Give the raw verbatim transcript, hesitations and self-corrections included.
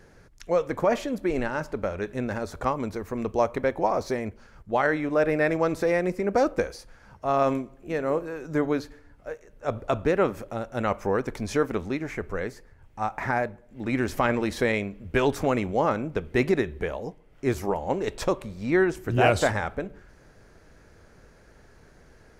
Well, the questions being asked about it in the House of Commons are from the Bloc Québécois, saying, why are you letting anyone say anything about this? Um, you know, there was a, a bit of uh, an uproar. The Conservative leadership race uh, had leaders finally saying, Bill twenty-one, the bigoted bill, is wrong. It took years for that yes. to happen.